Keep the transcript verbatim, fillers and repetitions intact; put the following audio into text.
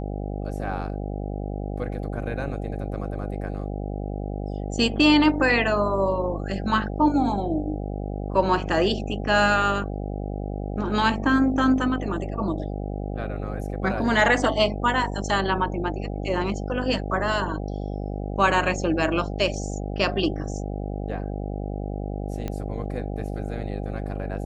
O sea, porque tu carrera no tiene tanta matemática, ¿no? Sí tiene, pero es más como, como estadística, no, no es tan tanta matemática como tal. Claro, no, es que No es para... como una resol es para, o sea, la matemática que te dan en psicología es para, para resolver los tests que aplicas. Ya, sí, supongo que después de venir de una carrera